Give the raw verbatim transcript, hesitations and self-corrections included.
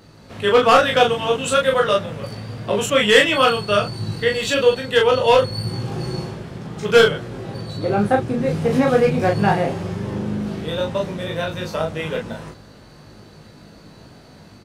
Cable बाहर निकाल दूंगा और दूसरा केबल डाल दूंगा। अब उसको ये नहीं मालूम था कि नीचे दो तीन केबल और खुदे हुए। साहब कितने कितने बजे की घटना है ये? लगभग मेरे ख्याल से सात बजे की घटना है।